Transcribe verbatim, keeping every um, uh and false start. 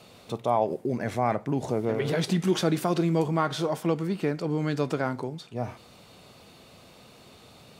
totaal onervaren ploegen. Ja, maar juist die ploeg zou die fouten niet mogen maken zoals afgelopen weekend op het moment dat het eraan komt. Ja.